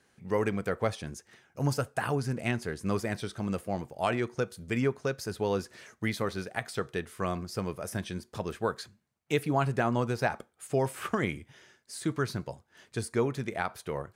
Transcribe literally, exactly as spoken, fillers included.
wrote in with their questions. Almost a thousand answers. And those answers come in the form of audio clips, video clips, as well as resources excerpted from some of Ascension's published works. If you want to download this app for free, super simple. Just go to the App Store,